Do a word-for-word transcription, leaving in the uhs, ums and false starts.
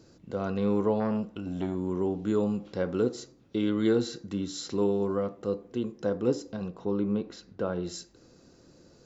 Daneuron Neurobion Tablets Aerius DesloratadineTablets and Colimix Dicyclomine